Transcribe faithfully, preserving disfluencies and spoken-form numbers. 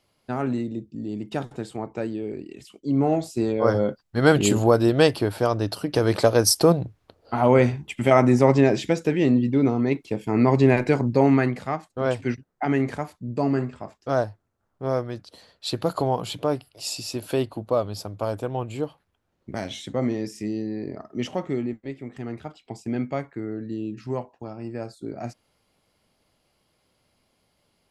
En général, les, les- les- les cartes, elles sont à taille, euh, elles sont immenses et, Ouais. euh, Mais même, tu et- vois des mecs faire des trucs avec la redstone. ah ouais, tu peux faire des ordinateurs. Je sais pas si t'as vu, il y a une vidéo d'un mec qui a fait un ordinateur dans Minecraft où tu Ouais, peux jouer à Minecraft dans Minecraft. ouais. Ouais, mais t- je sais pas comment, je sais pas si c'est fake ou pas, mais ça me paraît tellement dur. Bah, je sais pas, mais c'est. Mais je crois que les mecs qui ont créé Minecraft, ils pensaient même pas que les joueurs pourraient arriver à ce, à